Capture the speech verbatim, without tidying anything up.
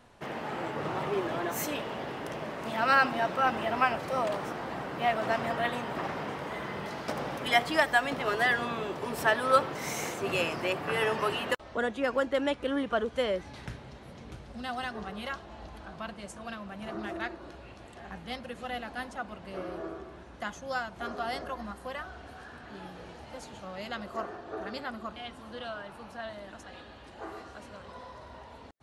Más lindo, ¿no? Sí. Mi mamá, mi papá, mis hermanos, todos. Me iba a contar bien re lindo. Y las chicas también te mandaron un, un saludo, así que te describieron un poquito. Bueno chicas, cuéntenme qué es Luli para ustedes. Una buena compañera, aparte de ser buena compañera es una crack, adentro y fuera de la cancha porque te ayuda tanto adentro como afuera y qué sé yo, es la mejor, para mí es la mejor. Es el futuro del futsal de Rosario, básicamente.